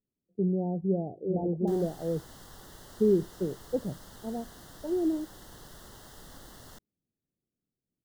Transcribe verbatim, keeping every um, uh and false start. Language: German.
primär hier eher ja, Kohle aus Tee. So, okay. Aber sagen wir mal,